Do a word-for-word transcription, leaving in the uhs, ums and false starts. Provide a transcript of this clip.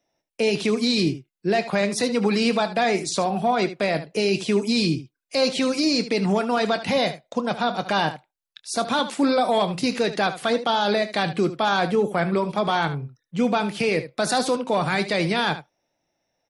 เอ คิว อี และแขวงเซญบุรีวัดได้สองร้อยแปด เอ คิว อี เอ คิว อี เป็นหัวหน่วยวัดแท้คุณภาพอากาศสภาพฝุ่นละอองที่เกิดจากไฟป่าและการจุดป่าอยู่แขวงหลวงพระบางอยู่บางเขตประชาชนก็หายใจยาก